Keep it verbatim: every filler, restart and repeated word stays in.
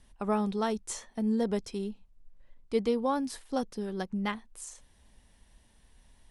around light and liberty, did they once flutter like gnats.